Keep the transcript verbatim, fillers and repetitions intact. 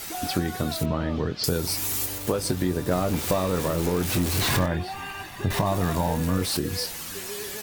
three comes to mind, where it says, "Blessed be the God and Father of our Lord Jesus Christ, the Father of all mercies,